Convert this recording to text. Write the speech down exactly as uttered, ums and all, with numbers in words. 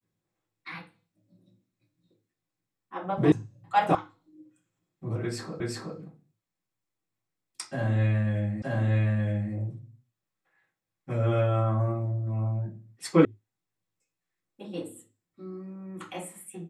Agora tá. Agora esse quadro. Esse quadro. É, é, uh, escolhi. Beleza. Hum, essa cidade